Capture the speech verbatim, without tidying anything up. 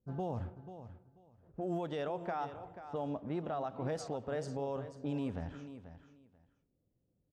Zbor. V úvode roka som vybral ako heslo pre zbor iný verš.